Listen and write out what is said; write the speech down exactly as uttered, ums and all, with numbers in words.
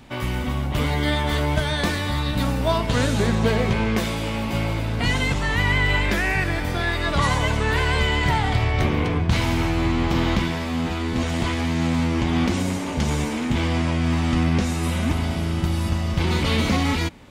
Anything you want, really, baby. Anything, anything at all.